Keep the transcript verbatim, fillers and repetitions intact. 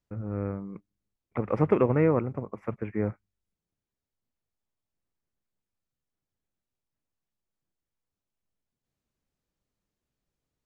أم، طب اتأثرت بالأغنية ولا أنت ما اتأثرتش بيها؟